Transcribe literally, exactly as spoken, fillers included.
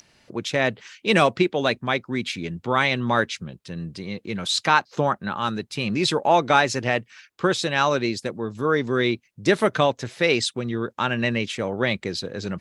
which had, you know, people like Mike Ricci and Brian Marchment and, you know, Scott Thornton on the team. These are all guys that had personalities that were very, very difficult to face when you're on an N H L rink as, a, as an